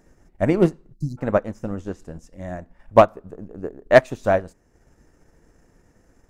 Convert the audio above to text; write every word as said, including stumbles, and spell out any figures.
And he was talking about insulin resistance and about the, the, the exercises.